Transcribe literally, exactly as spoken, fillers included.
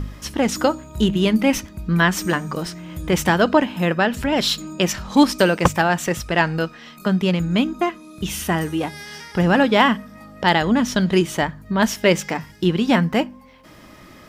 fresco y dientes más blancos. Testado por Herbal Fresh, es justo lo que estabas esperando. Contiene menta y salvia. Pruébalo ya. Para una sonrisa más fresca y brillante,